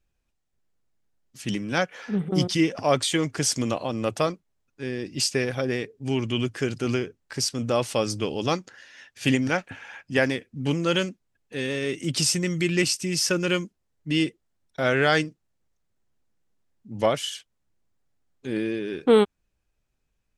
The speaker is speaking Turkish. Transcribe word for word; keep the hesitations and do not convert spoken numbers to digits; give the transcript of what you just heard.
filmler. Hı hı. İki, aksiyon kısmını anlatan, e, işte hani vurdulu kırdılı kısmı daha fazla olan filmler. Yani bunların e, ikisinin birleştiği sanırım bir Ryan var. E, Hı.